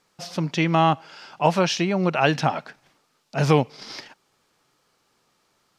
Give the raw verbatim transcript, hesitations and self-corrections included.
zum Thema Auferstehung und Alltag. Also